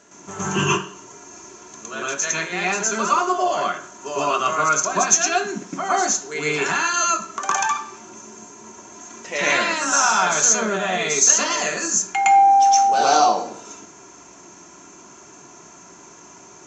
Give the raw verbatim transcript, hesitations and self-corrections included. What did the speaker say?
Let's check the answers on the board. For the first question, first we have... And our survey says... twelve.